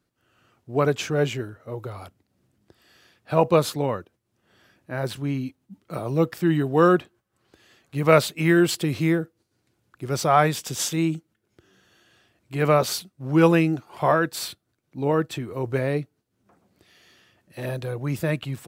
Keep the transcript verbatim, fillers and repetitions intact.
What a treasure, O God. Help us, Lord, as we uh, look through your word. Give us ears to hear. Give us eyes to see. Give us willing hearts, Lord, to obey. And uh, we thank you